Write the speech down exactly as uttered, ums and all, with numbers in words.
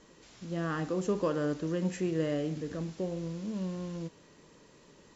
ya I also got a durian tree leh in the kampung mm